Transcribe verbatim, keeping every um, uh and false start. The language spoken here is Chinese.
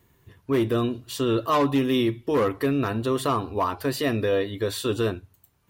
魏登是奥地利布尔根兰州上瓦特县的一个市镇。